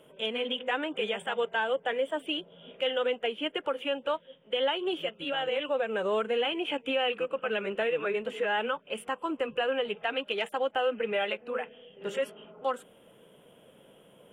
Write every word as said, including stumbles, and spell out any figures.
en el dictamen que ya está votado, tan es así que el noventa y siete por ciento de la iniciativa del gobernador, de la iniciativa del Grupo Parlamentario de Movimiento Ciudadano, está contemplado en el dictamen que ya está votado en primera lectura. Entonces, por